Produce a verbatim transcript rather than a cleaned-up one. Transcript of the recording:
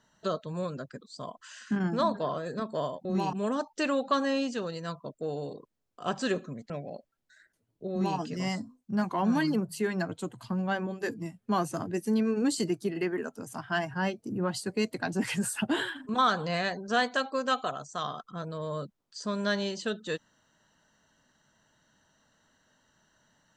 だと思うんだけどさ、うん。なんか、なんか、まあ、もらってるお金以上になんかこう、圧力みたいなのが多い気がすまあね。なんかある。んまりにもうん。強いならちょっと考えもんだよね。まあさ、別に無視できるレベルだったらさ、はいはいって言わしとけって感じだけどさ。まあね、在宅だからさ、あの、そんなにしょっちゅう